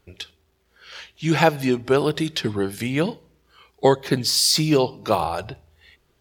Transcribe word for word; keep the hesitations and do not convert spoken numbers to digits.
You have the ability to reveal or conceal God